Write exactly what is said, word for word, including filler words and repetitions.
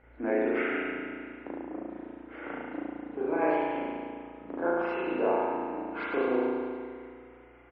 найдешь. Ты знаешь, как всегда, что